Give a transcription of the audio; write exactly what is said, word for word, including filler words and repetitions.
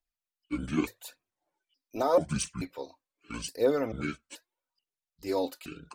Now these people, ever met the old king?